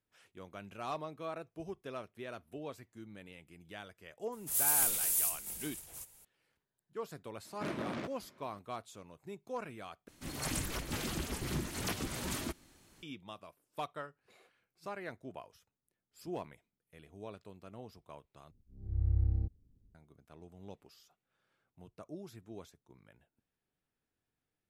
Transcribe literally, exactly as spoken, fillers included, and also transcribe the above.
jonka draamankaaret puhuttelevat vielä vuosikymmenienkin jälkeen, on täällä ja nyt. Jos et ole sarjaa koskaan katsonut, niin korjaat. Motherfucker. Sarjan kuvaus. Suomi, eli huoletonta nousukauttaan yhdeksänkymmentäluvun lopussa, mutta uusi vuosikymmen